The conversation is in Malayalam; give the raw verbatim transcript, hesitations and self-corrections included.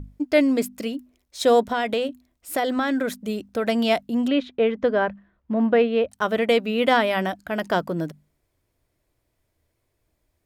വാഷിംഗ്ടൺ മിസ്ത്രി, ശോഭ ഡെ, സൽമാൻ റുഷ്ദി തുടങ്ങിയ ഇംഗ്ലീഷ് എഴുത്തുകാർ മുംബൈയെ അവരുടെ വീടായാണ് കണക്കാക്കുന്നത്.